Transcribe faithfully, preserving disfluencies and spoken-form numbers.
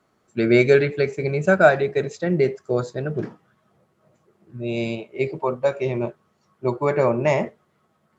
වේගල් reflex එක නිසා කාඩියක අරෙස්ට් death course වෙන්න පුළුවන්. මේ ඒක පොඩ්ඩක් එහෙම ලොකුවට ඕනේ නැහැ.